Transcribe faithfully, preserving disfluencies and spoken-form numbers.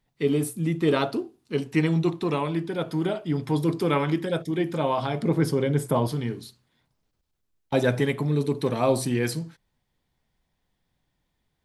Él es literato, él tiene un doctorado en literatura y un postdoctorado en literatura y trabaja de profesor en Estados Unidos. Allá tiene como los doctorados y eso.